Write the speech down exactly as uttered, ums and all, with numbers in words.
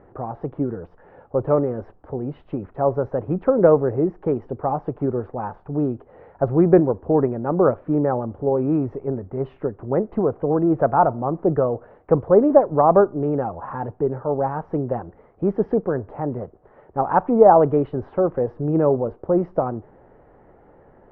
prosecutors. Latonia's police chief tells us that he turned over his case to prosecutors last week. As we've been reporting, a number of female employees in the district went to authorities about a month ago complaining that Robert Mino had been harassing them. He's the superintendent. Now, after the allegations surfaced, Mino was placed on